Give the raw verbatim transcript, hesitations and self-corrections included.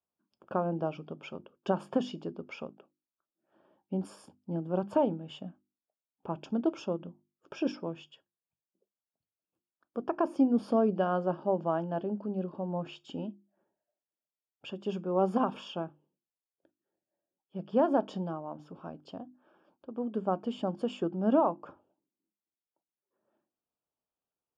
w kalendarzu do przodu. Czas też idzie do przodu. Więc nie odwracajmy się. Patrzmy do przodu, w przyszłość. Bo taka sinusoida zachowań na rynku nieruchomości przecież była zawsze. Jak ja zaczynałam, słuchajcie, to był dwa tysiące siódmy rok.